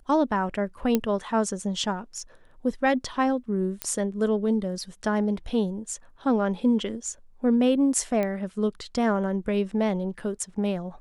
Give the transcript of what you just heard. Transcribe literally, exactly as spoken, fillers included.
All about are quaint old houses and shops, with red-tiled roofs and little windows with diamond panes hung on hinges, where maidens fair have looked down on brave men in coats of mail.